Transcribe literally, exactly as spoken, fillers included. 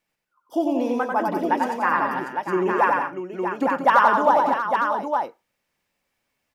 พรุ่งนี้มันวันหยุดราชการนะรู้ยังหยุดยาวด้วยยาวด้วย